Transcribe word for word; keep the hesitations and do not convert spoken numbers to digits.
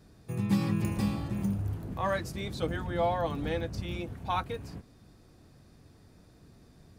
All right, Steve, so here we are on Manatee Pocket.